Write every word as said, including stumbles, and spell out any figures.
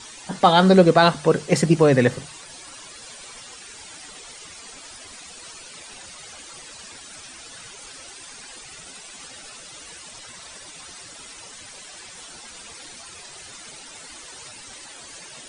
estás pagando lo que pagas por ese tipo de teléfono.